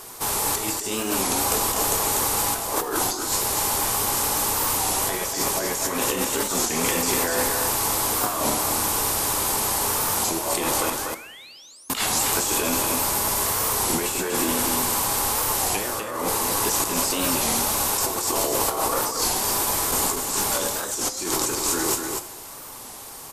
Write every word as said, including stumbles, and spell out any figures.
eighteen hours. I guess you, I guess you want to insert something into here. Um, gameplay. Push it in and make sure the arrow is containing towards the whole progress. That's a do with it through.